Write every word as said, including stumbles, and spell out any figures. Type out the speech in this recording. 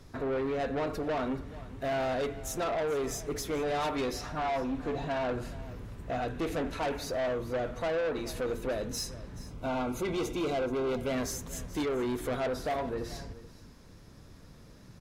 where we had one-to-one, uh, it's not always extremely obvious how you could have uh, different types of uh, priorities for the threads. Um, FreeBSD had a really advanced theory for how to solve this.